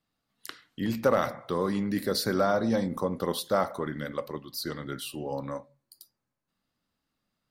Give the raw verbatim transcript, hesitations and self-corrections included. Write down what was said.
Il tratto indica se l'aria incontra ostacoli nella produzione del suono.